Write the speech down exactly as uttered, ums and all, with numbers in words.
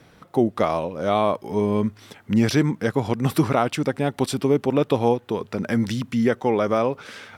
koukal. Já uh, měřím jako hodnotu hráčů tak nějak pocitově podle toho, to, ten M V P jako level